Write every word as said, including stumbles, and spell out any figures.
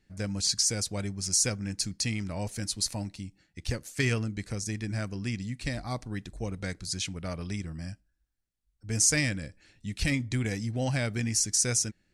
that much success while they was a seven and two team. The offense was funky. It kept failing because they didn't have a leader. You can't operate the quarterback position without a leader, man. I've been saying that. You can't do that. You won't have any success in